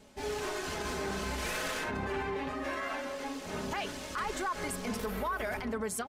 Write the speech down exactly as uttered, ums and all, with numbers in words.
Hey, I dropped this into the water and the result